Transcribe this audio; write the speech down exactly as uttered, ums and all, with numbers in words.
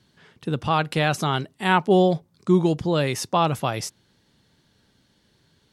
to the podcast on Apple, Google Play, Spotify,